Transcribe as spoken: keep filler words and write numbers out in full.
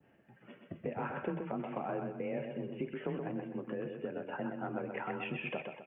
Beachtung fand vor allem mehr die Entwicklung eines Modells der lateinamerikanischen Stadt.